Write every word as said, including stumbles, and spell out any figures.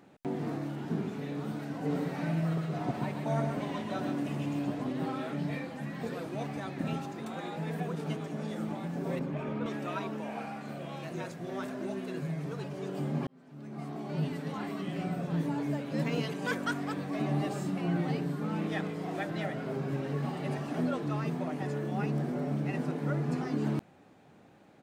It's a little dive bar, it has wine, and it's a very tiny